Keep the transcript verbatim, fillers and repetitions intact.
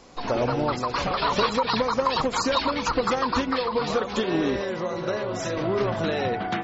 So'zlar bazdan xususiyatlar uch bazdan teng yo'l bozdirib kelmaydi.